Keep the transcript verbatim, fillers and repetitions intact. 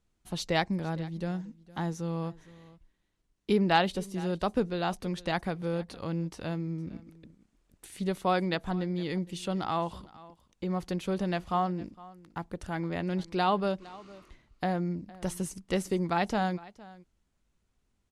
verstärken gerade wieder. Also eben dadurch, dass diese Doppelbelastung stärker wird und ähm, viele Folgen der Pandemie irgendwie schon auch eben auf den Schultern der Frauen abgetragen werden. Und ich glaube, ähm, dass das deswegen weiter